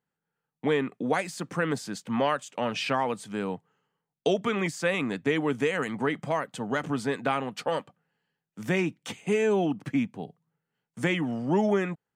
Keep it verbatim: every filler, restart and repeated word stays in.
when white supremacists marched on Charlottesville, openly saying that they were there in great part to represent Donald Trump, they killed people. They ruined